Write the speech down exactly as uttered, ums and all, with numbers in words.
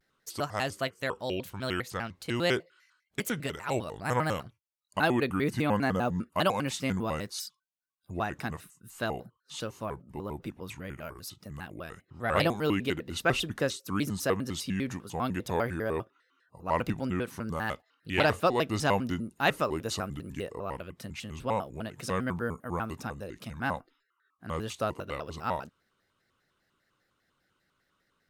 still has, like, their old familiar sound to it. It's a good album. I don't know. I would agree with you on that album. I don't understand why it's why it kind of fell so far below people's radars in that way. Right. I don't really get it, especially because Threes and Sevens is huge. It was on Guitar Hero. A lot of people knew it from that. Yeah. But I felt like this album didn't. I felt like this album didn't get a lot of attention as well when it, because I remember around the time that it came out, and I just thought that that was odd.